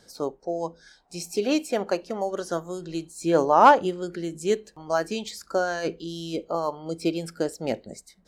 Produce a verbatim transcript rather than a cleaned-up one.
по десятилетиям, каким образом выглядела и выглядит младенческая и материнская смертность.